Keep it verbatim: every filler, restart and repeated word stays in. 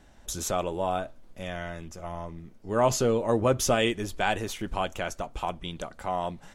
helps us out a lot. And um, we're also, our website is bad history podcast dot podbean dot com.